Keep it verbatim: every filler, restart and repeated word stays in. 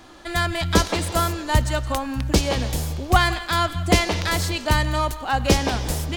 Me office come that you complain. One of ten and she gone up again.